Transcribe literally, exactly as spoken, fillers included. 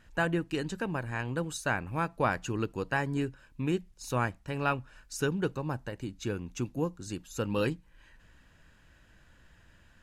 tạo điều kiện cho các mặt hàng nông sản hoa quả chủ lực của ta như mít, xoài, thanh long sớm được có mặt tại thị trường Trung Quốc dịp xuân mới.